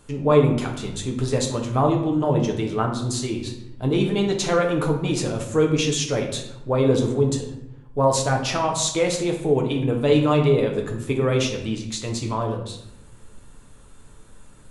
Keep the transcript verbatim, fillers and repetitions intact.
whaling captains who possessed much valuable knowledge of these lands and seas, and even in the terra incognita of Frobisher Strait, whalers have wintered, whilst our charts scarcely afford even a vague idea of the configuration of these extensive islands.